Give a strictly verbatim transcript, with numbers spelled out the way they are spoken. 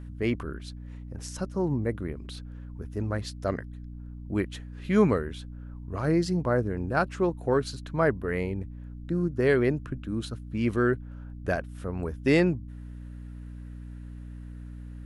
vapors and subtle megrims within my stomach, which humors, rising by their natural courses to my brain, do therein produce a fever that from within